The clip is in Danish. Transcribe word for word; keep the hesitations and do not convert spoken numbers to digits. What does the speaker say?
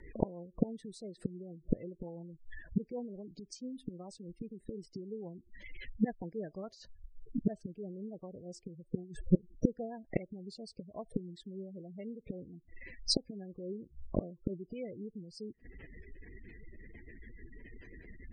og kognitiv sagsformulering for alle borgerne. Det gjorde man rundt i teams, man var, så man fik en fælles dialog om, hvad fungerer godt, hvad fungerer mindre godt, og hvad skal vi have fokus på. Det gør, at når vi så skal have opfølgningsmøder eller handleplaner, så kan man gå ind og revidere i dem og se,